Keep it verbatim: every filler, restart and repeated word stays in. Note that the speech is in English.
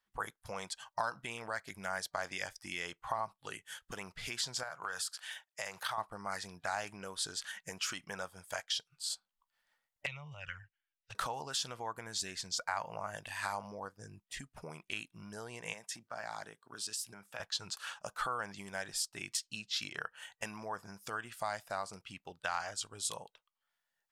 breakpoints aren't being recognized by the F D A promptly, putting patients at risk and compromising diagnosis and treatment of infections. In a letter, the coalition of organizations outlined how more than two point eight million antibiotic-resistant infections occur in the United States each year, and more than thirty-five thousand people die as a result.